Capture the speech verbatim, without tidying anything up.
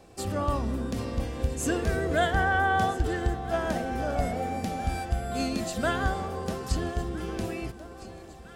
Strong, surrounded by love, each mountain we